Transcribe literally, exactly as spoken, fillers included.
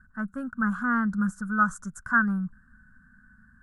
I think my hand must have lost its cunning.